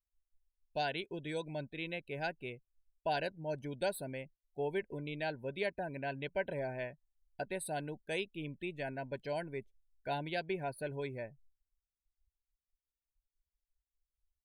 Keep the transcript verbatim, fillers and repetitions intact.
ਭਾਰੀ ਉਦਯੋਗ ਮੰਤਰੀ ਨੇ ਕਿਹਾ ਕਿ ਭਾਰਤ ਮੌਜੂਦਾ ਸਮੇਂ ਕੋਵਿਡ ਉੱਨੀ ਨਾਲ ਵਧੀਆ ਢੰਗ ਨਾਲ ਨਿਪਟ ਰਿਹਾ ਹੈ ਅਤੇ ਸਾਨੂੰ ਕਈ ਕੀਮਤੀ ਜਾਨਾਂ ਬਚਾਉਣ ਵਿੱਚ ਕਾਮਯਾਬੀ ਹਾਸਲ ਹੋਈ ਹੈ।